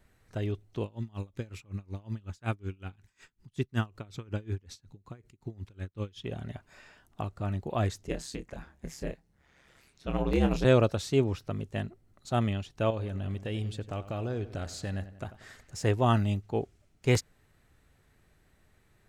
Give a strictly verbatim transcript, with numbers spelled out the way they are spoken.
tai juttua omalla persoonalla, omilla sävyllään, mutta sitten ne alkaa soida yhdessä, kun kaikki kuuntelee toisiaan ja alkaa niin kuin aistia sitä. Et se, se on ollut hieno seurata sivusta, miten Sami on sitä ohjannut ja miten ihmiset alkaa löytää sen, että se ei vaan niin kuin kes-